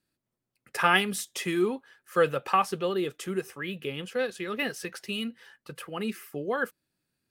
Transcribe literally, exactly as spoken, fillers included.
times two for the possibility of two to three games for it. So you're looking at sixteen to twenty-four